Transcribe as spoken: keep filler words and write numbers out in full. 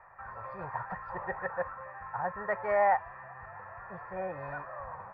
進化し、あんだけ異性